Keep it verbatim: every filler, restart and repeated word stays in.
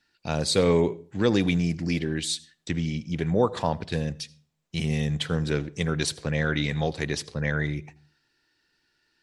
Uh, so really, we need leaders to be even more competent in terms of interdisciplinarity and multidisciplinary